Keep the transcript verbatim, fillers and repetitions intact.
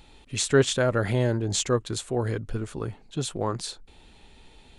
She stretched out her hand and stroked his forehead pitifully, just once.